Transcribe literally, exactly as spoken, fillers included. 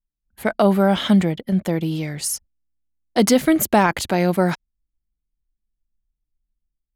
for over one hundred thirty years. A difference backed by over